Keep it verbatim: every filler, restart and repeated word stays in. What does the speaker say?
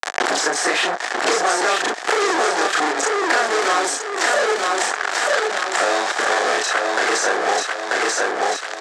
Sensation is one of the pretty wonderful coming on, coming on, coming on. Well, alright, I guess I won't, I guess I won't.